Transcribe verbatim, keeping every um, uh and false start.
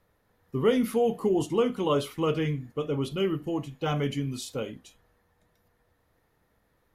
The rainfall caused localized flooding, but there was no reported damage in the state.